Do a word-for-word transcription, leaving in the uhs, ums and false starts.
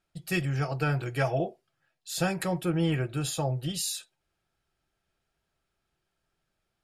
Cité du Jardin de Garot, cinquante mille deux cent dix